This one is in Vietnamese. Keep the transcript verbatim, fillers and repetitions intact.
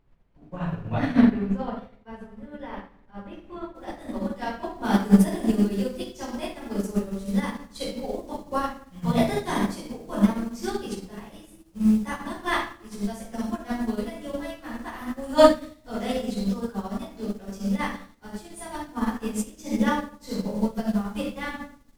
Đúng rồi, và giống như là uh, Bích Phương cũng đã từng có một ca khúc mà được rất là nhiều người yêu thích trong Tết năm vừa rồi, đó chính là Chuyện cũ bỏ qua. Có lẽ tất cả chuyện cũ của năm trước thì chúng ta hãy um, tạm gác lại, thì chúng ta sẽ đón một năm mới là nhiều may mắn và an vui hơn. Ở đây thì chúng tôi có nhận được đó chính là uh, chuyên gia văn hóa tiến sĩ Trần Long, trưởng bộ môn văn hóa Việt Nam,